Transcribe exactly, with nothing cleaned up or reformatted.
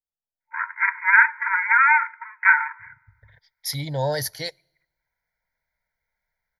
Sí, no, es que